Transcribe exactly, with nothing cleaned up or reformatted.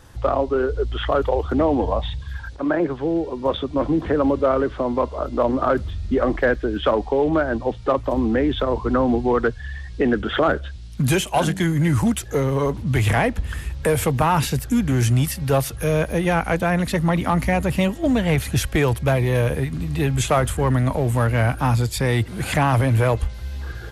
bepaalde het besluit al genomen was. Naar mijn gevoel was het nog niet helemaal duidelijk van wat dan uit die enquête zou komen en of dat dan mee zou genomen worden in het besluit. Dus als ik u nu goed uh, begrijp, uh, verbaast het u dus niet dat uh, ja, uiteindelijk zeg maar, die enquête geen rol meer heeft gespeeld bij de, de besluitvorming over uh, A Z C Graven en Velp?